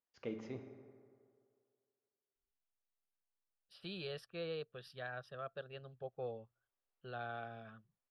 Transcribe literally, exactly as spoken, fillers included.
Skate, sí. Sí, es que pues ya se va perdiendo un poco la,